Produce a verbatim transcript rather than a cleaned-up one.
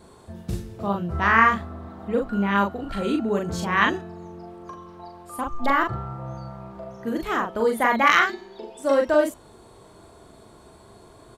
Còn ta lúc nào cũng thấy buồn chán. Sóc đáp: cứ thả tôi ra đã, rồi tôi